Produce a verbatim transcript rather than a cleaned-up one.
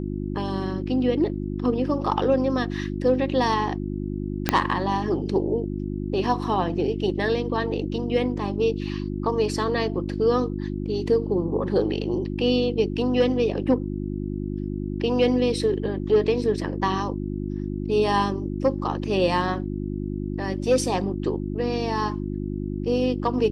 uh, kinh duyên hầu như không có luôn, nhưng mà Thương rất là khá là hứng thú để học hỏi những cái kỹ năng liên quan đến kinh doanh. Tại vì công việc sau này của Thương thì Thương cũng muốn hướng đến cái việc kinh doanh về giáo dục, kinh doanh về sự dựa trên sự sáng tạo. Thì uh, Phúc có thể uh, uh, chia sẻ một chút về uh, cái công việc